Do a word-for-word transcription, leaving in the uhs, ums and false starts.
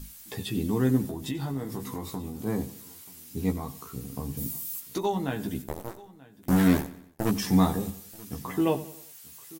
대체 이 노래는 뭐지? 하면서 들었었는데 이게 막 그 완전 뜨거운 날들이 있고 혹은 주말에 클럽